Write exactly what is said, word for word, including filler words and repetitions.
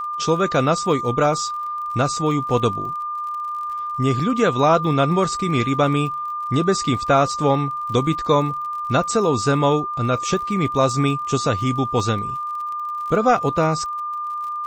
človeka na svoj obraz, na svoju podobu. Nech ľudia vládnu nad morskými rybami, nebeským vtáctvom, dobytkom, nad celou zemou a nad všetkými plazmi, čo sa hýbu po zemi. Prvá otázka.